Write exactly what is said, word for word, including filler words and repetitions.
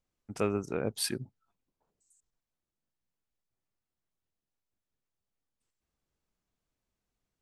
Estás a dizer, é possível.